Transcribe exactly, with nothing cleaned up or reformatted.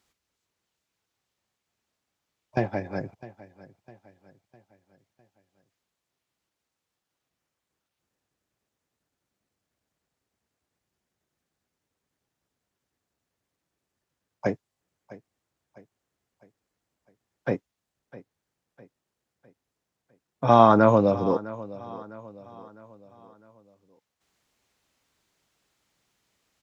はいはいはい。はいはいはい。はいはいはい。はいはいはい。はいはいはい。はい。はい。はい。はい。はい。はい。はい。はい。はい。ああ、なるほどなるほど。ああ、なるほどなるほど。ああ、なるほどなるほど。ああ、なるほどなるほど。